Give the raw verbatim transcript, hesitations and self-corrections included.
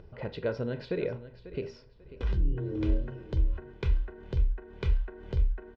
Catch you guys on the next video. Peace.